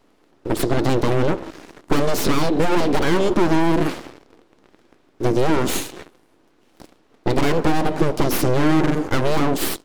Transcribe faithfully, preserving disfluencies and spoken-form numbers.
versículo treinta y uno, cuando Israel vio el gran poder de Dios, el gran poder con que el Señor había